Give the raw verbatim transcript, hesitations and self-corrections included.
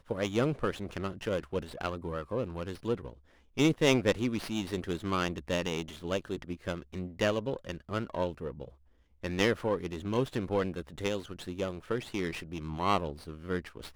For a young person cannot judge what is allegorical and what is literal. Anything that he receives into his mind at that age is likely to become indelible and unalterable, and therefore it is most important that the tales which the young first hear should be models of virtuous